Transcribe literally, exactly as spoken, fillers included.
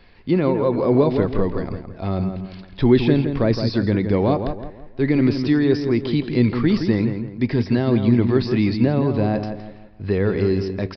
You know, a, a welfare program. Um, tuition prices are going to go up. They're going to mysteriously keep increasing because now universities know that there is